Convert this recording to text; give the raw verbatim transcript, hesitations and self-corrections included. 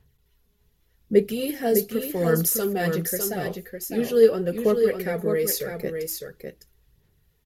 McGee has McGee performed has some magic herself, magic herself, usually on the usually corporate on cabaret, the corporate circuit. cabaret circuit.